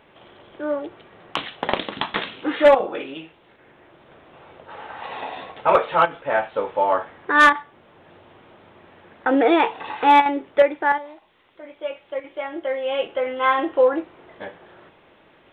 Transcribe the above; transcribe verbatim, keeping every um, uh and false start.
Oh. Joey. How much time's passed so far? Uh, a minute and thirty-five, thirty-six, thirty-seven, thirty-eight, thirty-nine, forty.